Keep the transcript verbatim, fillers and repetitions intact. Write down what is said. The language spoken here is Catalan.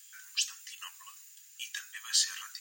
Constantinoble i també va ser retirat.